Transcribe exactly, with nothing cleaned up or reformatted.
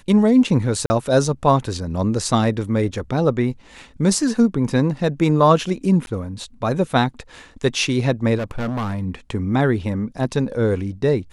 In ranging herself as a partisan on the side of Major Pallaby, Missus Hoopington had been largely influenced by the fact that she had made up her mind to marry him at an early date.